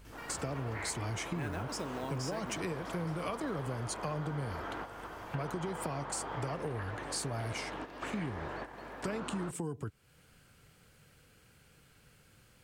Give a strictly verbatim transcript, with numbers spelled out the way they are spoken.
Dot.org slash hero and watch segment. It and other events on demand. Michael J Fox dot org slash hero. Thank you for participating.